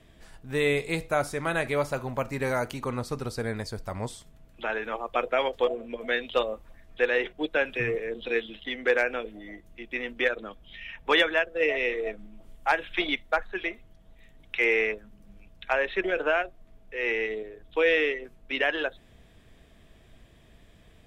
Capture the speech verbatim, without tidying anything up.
de esta semana que vas a compartir aquí con nosotros en En Eso Estamos. Dale, nos apartamos por un momento de la disputa entre, entre el Team Verano y, y Team Invierno. Voy a hablar de Alfie Paisley, que a decir verdad eh, fue viral en las